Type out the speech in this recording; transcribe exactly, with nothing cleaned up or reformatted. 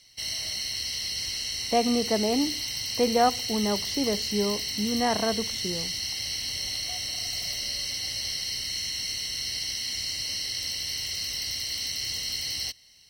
Tècnicament, té lloc una oxidació i una reducció.